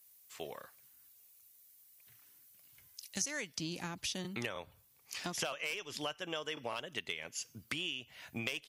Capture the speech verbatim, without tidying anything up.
four. Is there a D option? No. Okay. So A, it was let them know they wanted to dance. B, make